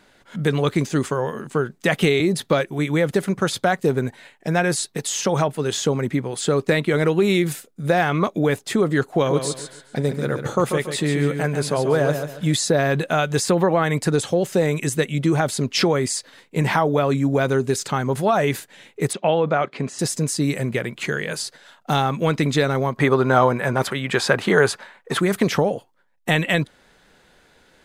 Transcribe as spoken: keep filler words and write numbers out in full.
been looking through for for decades, but we, we have different perspective, and and that is, it's so helpful to so many people. So thank you. I'm going to leave them with two of your quotes, quotes I, think I think that are perfect, perfect to end this all with. with. You said, uh, the silver lining to this whole thing is that you do have some choice in how well you weather this time of life. It's all about consistency and getting curious. Um, one thing, Jen, I want people to know, and, and that's what you just said here, is, is we have control. And and